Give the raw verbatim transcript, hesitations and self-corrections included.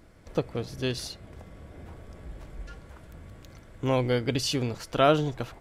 Так вот здесь много агрессивных стражников.